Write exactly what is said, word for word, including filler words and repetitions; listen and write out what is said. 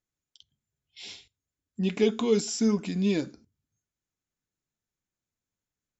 никакой ссылки нет